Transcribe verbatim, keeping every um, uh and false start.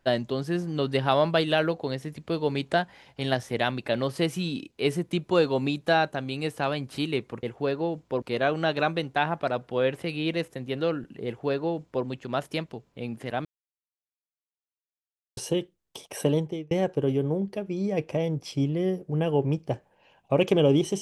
Entonces nos dejaban bailarlo con ese tipo de gomita en la cerámica. No sé si ese tipo de gomita también estaba en Chile, porque el juego, porque era una gran ventaja para poder seguir extendiendo el el juego por mucho más tiempo en cerámica. Sé, qué excelente idea, pero yo nunca vi acá en Chile una gomita. Ahora que me lo dices,